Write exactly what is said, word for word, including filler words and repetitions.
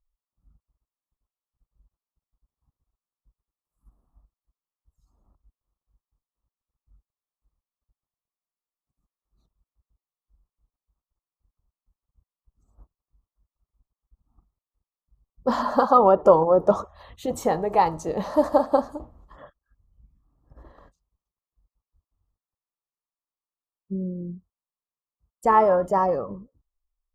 我懂，我懂，是钱的感觉。嗯，加油加油！